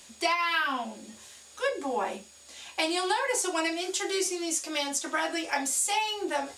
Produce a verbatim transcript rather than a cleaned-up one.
down. Good boy. And you'll notice that when I'm introducing these commands to Bradley, I'm saying them